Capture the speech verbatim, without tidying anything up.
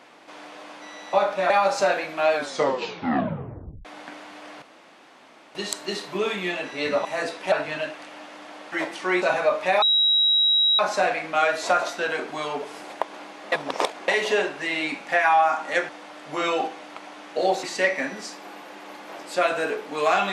High power saving mode. Sorry. This this blue unit here that has power unit three three. They have a power saving mode such that it will measure the power every will all six seconds, so that it will only